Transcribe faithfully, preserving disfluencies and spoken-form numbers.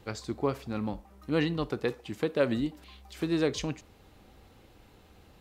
Reste quoi finalement? Imagine dans ta tête, tu fais ta vie, tu fais des actions, tu